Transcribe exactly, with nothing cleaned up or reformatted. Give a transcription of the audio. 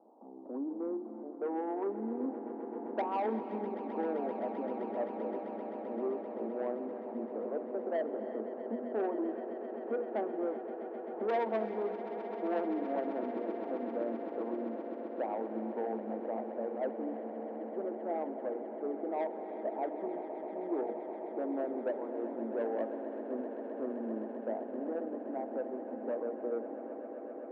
We need three thousand gold at the end of this episode with one speaker. Let's check it out again. So two forty, six hundred, twelve hundred, forty-one hundred, and then three thousand gold. My God, guys, I can, it's going to translate. So you can all, I can feel the money that we're making go up in, in that. And then we can knock that this right there.